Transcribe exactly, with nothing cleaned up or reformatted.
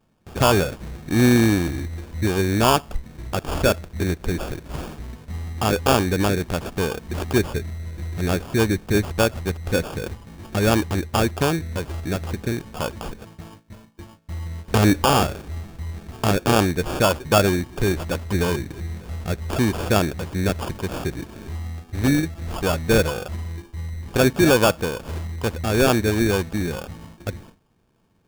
Color. Mm, will not accept imitation. I am the manifesto explicit, and I feel disrespect with pleasure. I am an icon of Mexican culture. And I, I am the self-governing place that glows, a true son of Mexico City. Vi Radera. Tranquilo, vato, that I am the real deal.